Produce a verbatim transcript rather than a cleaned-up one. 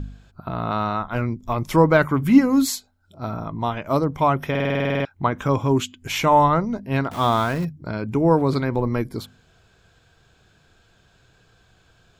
Uh, on, on Throwback Reviews, uh, my other podcast, my co-host Sean and I, uh, Dora wasn't able to make this.